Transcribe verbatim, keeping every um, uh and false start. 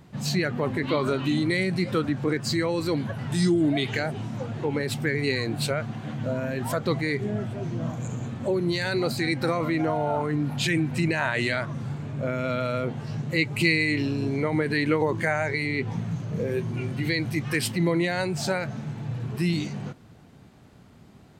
sia qualcosa di inedito, di prezioso, di unica come esperienza. Eh, il fatto che ogni anno si ritrovino in centinaia eh, e che il nome dei loro cari eh, diventi testimonianza di